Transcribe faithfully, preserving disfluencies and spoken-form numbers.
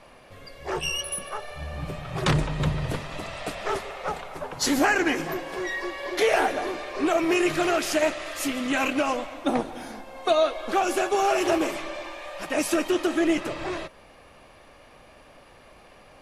Si fermi! Chi era? Non mi riconosce, signor No? No. Oh. Cosa vuole da me? Adesso è tutto finito!